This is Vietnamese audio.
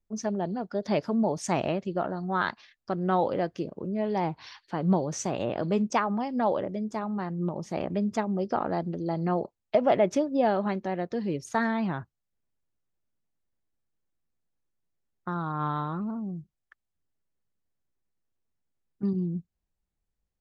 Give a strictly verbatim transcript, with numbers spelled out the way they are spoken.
xâm lấn vào cơ thể không mổ xẻ thì gọi là ngoại. Còn nội là kiểu như là phải mổ xẻ ở bên trong ấy, nội là bên trong mà mổ xẻ ở bên trong mới gọi là là nội. Ê, vậy là trước giờ hoàn toàn là tôi hiểu sai hả? À, ừ.